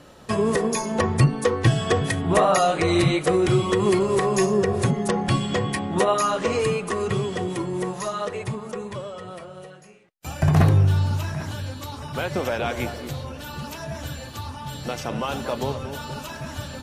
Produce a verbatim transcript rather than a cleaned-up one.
मैं तो वैरागी, ना सम्मान का मोह,